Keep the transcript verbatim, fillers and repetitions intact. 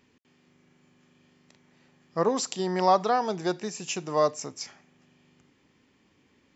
русские мелодрамы две тысячи двадцать